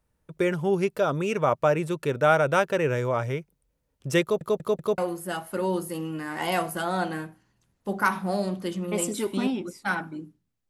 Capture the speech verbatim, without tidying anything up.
पिणु हू हिक अमीर वापारी जो किरदारु अदा करे रहियो आहे, जेको Elsa Frozen, Elsa, Ana, Pocahontas, me Esses eu identifico, conheço. sabe?